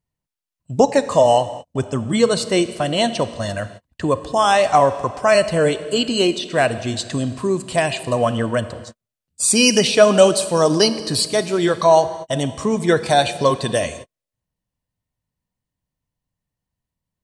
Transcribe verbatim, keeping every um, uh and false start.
Book a call with the Real Estate Financial Planner to apply our proprietary eighty-eight strategies to improve cash flow on your rentals. See the show notes for a link to schedule your call and improve your cash flow today.